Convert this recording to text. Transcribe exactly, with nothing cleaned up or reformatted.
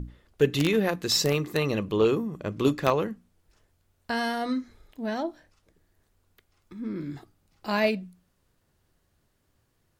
But do you have the same thing in a blue, a blue color? Um, well, hmm, I